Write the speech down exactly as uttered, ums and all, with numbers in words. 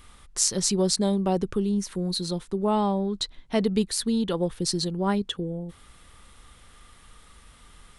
as he was known by the police forces of the world, had a big suite of offices in Whitehall.